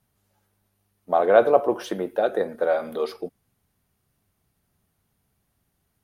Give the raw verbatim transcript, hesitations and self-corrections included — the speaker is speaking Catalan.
Malgrat la proximitat entre ambdós comtats,